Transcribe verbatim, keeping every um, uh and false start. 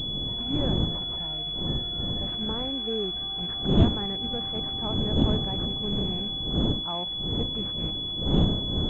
Dir zu zeigen, dass mein Weg und der meiner über sechstausend erfolgreichen Kundinnen auch für dich nutzt.